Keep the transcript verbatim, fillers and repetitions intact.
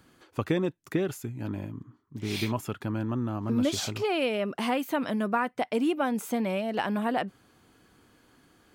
فكانت كارثة يعني بمصر كمان منا منا شيء حلو. مشكلة هيثم إنه بعد تقريبا سنة، لأنه هلأ